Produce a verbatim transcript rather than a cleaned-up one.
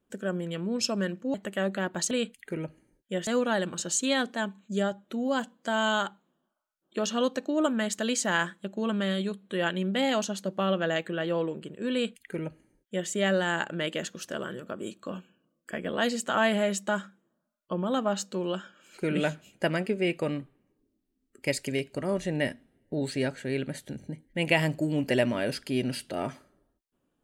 Instagramin ja muun somen puolella, että käykääpä eli kyllä. Ja seurailemassa sieltä. Ja tuottaa, jos haluatte kuulla meistä lisää ja kuulla meidän juttuja, niin B-osasto palvelee kyllä joulunkin yli. Kyllä. Ja siellä me keskustellaan joka viikko kaikenlaisista aiheista omalla vastuulla. Kyllä. Tämänkin viikon keskiviikkona on sinne uusi jakso ilmestynyt, niin menkäähän kuuntelemaan, jos kiinnostaa.